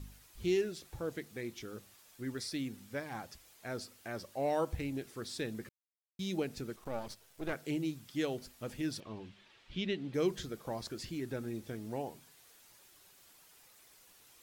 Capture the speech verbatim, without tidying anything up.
his perfect nature, we receive that as, as our payment for sin, because he went to the cross without any guilt of his own. He didn't go to the cross because he had done anything wrong.